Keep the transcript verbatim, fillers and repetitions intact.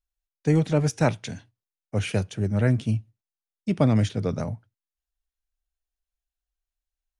Do jutra wystarczy — oświadczył jednoręki i po namyśle dodał.